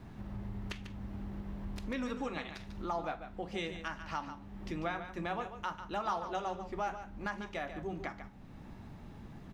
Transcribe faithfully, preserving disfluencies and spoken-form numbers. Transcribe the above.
ไม่รู้จะพูดไงเราแบบโอเคอ่ะทำถึงแม้ถึงแม้ว่าอ่ะแล้วเราแล้วเราก็คิดว่าหน้าที่แกคือผู้กำกับ